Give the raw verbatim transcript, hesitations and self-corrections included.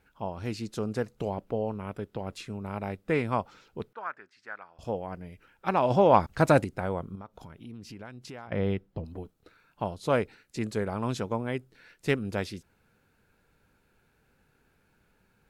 吼、哦，迄时阵这大埔拿的大枪拿内底吼，有带着一只老虎安尼。啊，老虎啊，较早伫台湾毋捌看，伊毋是咱遮的动物，吼、哦，所以真侪人拢想讲，诶、欸，这毋知是。